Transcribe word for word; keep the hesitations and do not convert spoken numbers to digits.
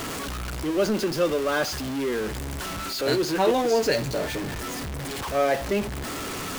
It wasn't until the last year. So uh, it was. How it long was, was it in production? Uh, I think